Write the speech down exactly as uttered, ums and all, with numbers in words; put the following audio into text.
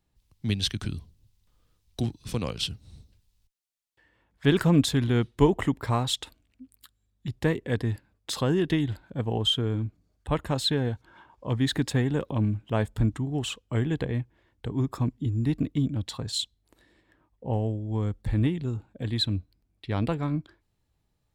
menneskekød. God fornøjelse. Velkommen til uh, Bogklubcast. I dag er det tredje del af vores uh, podcastserie, og vi skal tale om Leif Panduros Øgledage, der udkom i nitten enogtres. Og uh, panelet er ligesom de andre gange.